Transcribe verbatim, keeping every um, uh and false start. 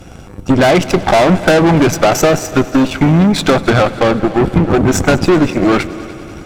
Die leichte Braunfärbung des Wassers wird durch Huminstoffe hervorgerufen und ist natürlichen Ursprungs.